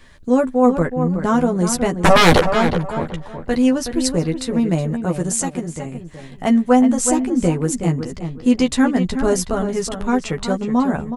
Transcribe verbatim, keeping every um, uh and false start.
Lord Warburton not only spent the night at Gardencourt, but he was persuaded to remain over the second day, and when the second day was ended, he determined to postpone his departure till the morrow.